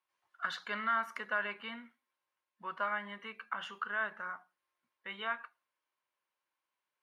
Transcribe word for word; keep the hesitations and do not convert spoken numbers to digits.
Azken nahasketarekin, bota gainetik azukrea eta pellak